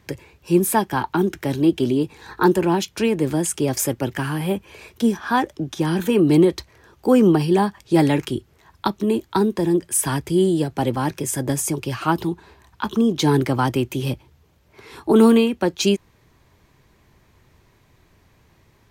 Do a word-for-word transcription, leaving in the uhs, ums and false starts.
हिंसा का अंत करने के लिए अंतर्राष्ट्रीय दिवस के अवसर पर कहा है कि हर ग्यारहवें मिनट कोई महिला या लड़की अपने अंतरंग साथी या परिवार के सदस्यों के हाथों अपनी जान गंवा देती है। उन्होंने पच्चीस